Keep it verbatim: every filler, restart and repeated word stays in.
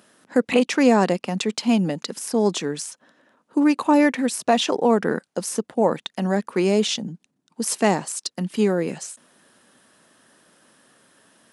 her patriotic entertainment of soldiers who required her special order of support and recreation was fast and furious.